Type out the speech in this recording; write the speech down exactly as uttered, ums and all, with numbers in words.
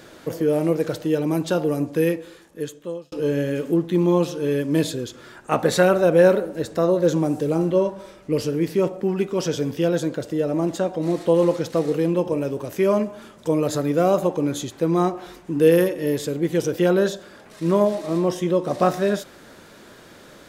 Los ciudadanos de Castilla-La Mancha durante estos eh, últimos eh, meses, a pesar de haber estado desmantelando los servicios públicos esenciales en Castilla-La Mancha, como todo lo que está ocurriendo con la educación, con la sanidad o con el sistema de eh, servicios sociales, no hemos sido capaces